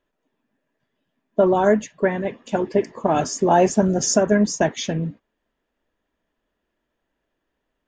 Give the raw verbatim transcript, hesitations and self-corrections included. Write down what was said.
The large granite Celtic cross lies on the southern section.